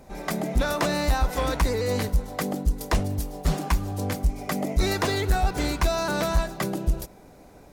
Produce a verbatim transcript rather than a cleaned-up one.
No way I forget.